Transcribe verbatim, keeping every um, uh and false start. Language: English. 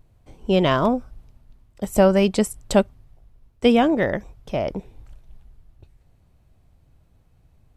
you know? So they just took the younger kid.